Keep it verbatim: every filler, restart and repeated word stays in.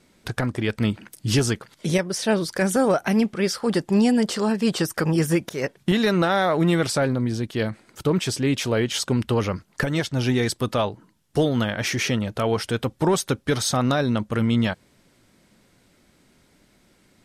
это конкретный язык. Я бы сразу сказала, они происходят не на человеческом языке. Или на универсальном языке, в том числе и человеческом тоже. Конечно же, я испытал полное ощущение того, что это просто персонально про меня.